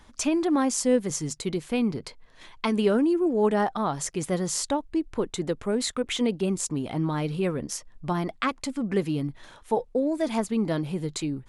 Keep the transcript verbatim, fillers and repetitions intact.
tender my services to defend it, and the only reward I ask is that a stop be put to the proscription against me and my adherents, by an act of oblivion, for all that has been done hitherto,